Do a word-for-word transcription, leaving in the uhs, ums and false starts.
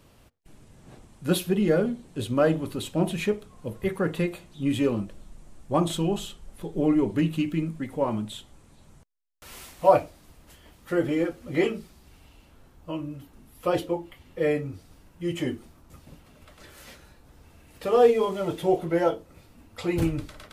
This video is made with the sponsorship of Ecrotech New Zealand, one source for all your beekeeping requirements. Hi, Trev here again on Facebook and YouTube. Today I'm going to talk about cleaning